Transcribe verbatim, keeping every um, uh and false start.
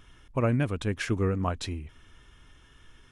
But I never take sugar in my tea.